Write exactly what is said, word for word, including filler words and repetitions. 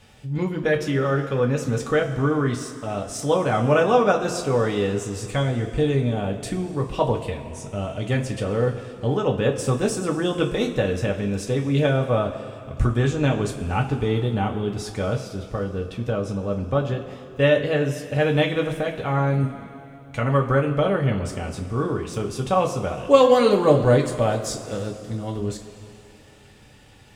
Moving back to your article in Isthmus, craft breweries uh, slowdown. What I love about this story is, is kind of you're pitting uh, two Republicans uh, against each other a little bit. So this is a real debate that is happening in the state. We have uh, a provision that was not debated, not really discussed as part of the two thousand eleven budget that has had a negative effect on kind of our bread and butter here in Wisconsin, breweries. So, so tell us about it. Well, one of the real bright spots, uh, you know, there was